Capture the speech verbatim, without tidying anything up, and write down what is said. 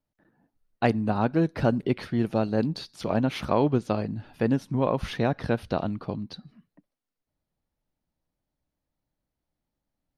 Ein Nagel kann äquivalent zu einer Schraube sein, wenn es nur auf Scherkräfte ankommt.